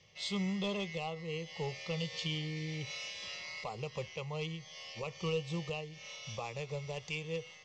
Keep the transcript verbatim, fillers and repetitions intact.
सुंदर गावे कोकणची, पालपट्टमई वाटुळ जुगाई, बाणगंगा तीर